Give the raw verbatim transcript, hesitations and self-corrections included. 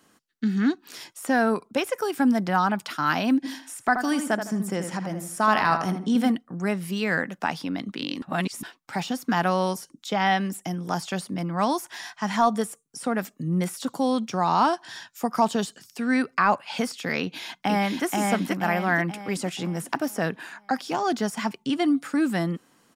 Mm-hmm. So basically from the dawn of time, sparkly, sparkly substances have been sought out and even revered by human beings. Precious metals, gems, and lustrous minerals have held this sort of mystical draw for cultures throughout history. And this and, is something that and, I learned and, researching and, this episode. Archaeologists have even proven